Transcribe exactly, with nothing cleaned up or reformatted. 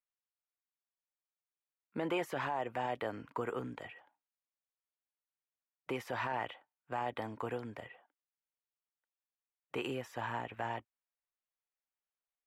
Men det är så här världen går under. Det är så här världen går under. Det är så här världen